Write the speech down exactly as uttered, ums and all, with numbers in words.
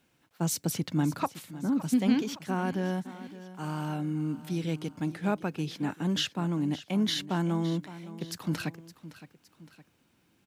Was passiert in meinem Kopf? Ne? Was mhm. denke ich gerade? Ähm, wie reagiert mein Körper? Gehe ich in eine Anspannung, in eine Entspannung? Gibt es Kontrakt?